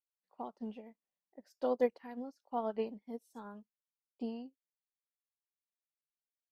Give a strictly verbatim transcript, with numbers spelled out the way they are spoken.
Cloutinger extolled their timeless quality in his song "Die